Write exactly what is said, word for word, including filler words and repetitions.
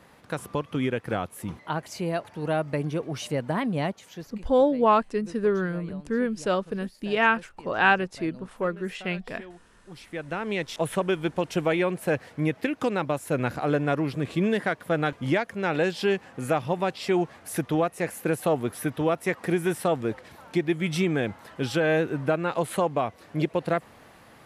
Sportu i rekreacji. Akcja, która będzie uświadamiać wszystkich. The Pole walked into the room and threw himself in a theatrical attitude before Grushenka. Uświadamiać osoby wypoczywające nie tylko na basenach, ale na różnych innych akwenach, jak należy zachować się w sytuacjach stresowych, w sytuacjach kryzysowych, kiedy widzimy, że dana osoba nie potrafi